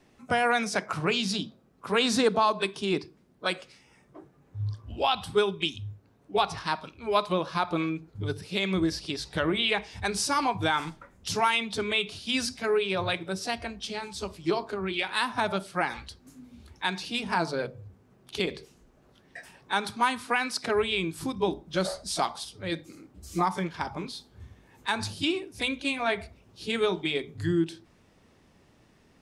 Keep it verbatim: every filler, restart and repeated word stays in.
Parents are crazy, crazy about the kid. Like, what will be? What happened? What will happen with him, with his career? And some of them trying to make his career like the second chance of your career. I have a friend, and he has a kid. And my friend's career in football just sucks. It, nothing happens. And he thinking like he will be a good